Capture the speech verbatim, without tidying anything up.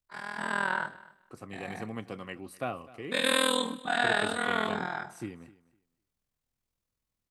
Pues a mí ya en ese momento no me gustaba, ¿ok? Pero pues sí, cuéntame. Sí, dime.